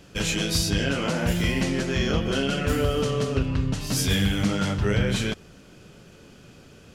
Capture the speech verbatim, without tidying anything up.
Precious cinema king of the open road, cinema precious.